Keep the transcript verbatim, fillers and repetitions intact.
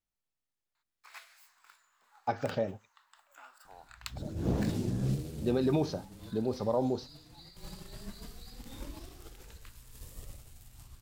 عكس خيالك. لم- لموسى لموسى مروان موسى.